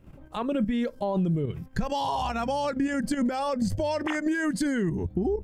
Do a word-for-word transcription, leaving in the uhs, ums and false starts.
I'm gonna be on the moon. Come on, I'm on Mewtwo Mountain. Spawn me a Mewtwo. Ooh.